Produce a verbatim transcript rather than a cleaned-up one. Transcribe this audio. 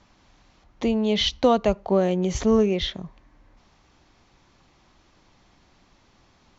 ты не что такое не слышал